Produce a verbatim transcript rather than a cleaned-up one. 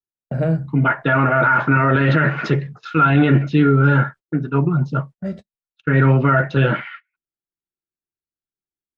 uh-huh. come back down about half an hour later to flying into uh, into Dublin. So right. straight over to